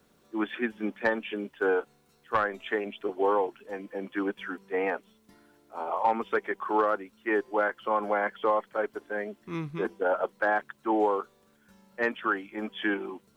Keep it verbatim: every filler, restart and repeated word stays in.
it was his intention to try and change the world and, and do it through dance. Uh, almost like a Karate Kid, wax on, wax off type of thing. Mm-hmm. It's uh, a backdoor entry into